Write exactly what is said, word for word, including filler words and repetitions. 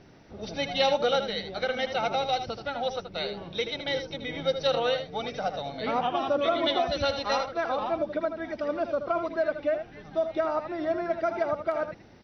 उसने किया वो गलत है। अगर मैं चाहता हूँ तो आज सस्पेंड हो सकता है, लेकिन मैं इसके बीवी बच्चे रोए वो नहीं चाहता हूँ मैं। आपने मुख्यमंत्री के सामने सत्रह मुद्दे रखे, तो क्या आपने ये नहीं रखा कि आपका